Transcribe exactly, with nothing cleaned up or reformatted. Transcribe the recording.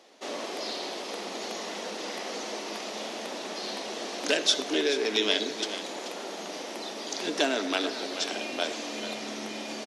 That superior element, eternal manufacture by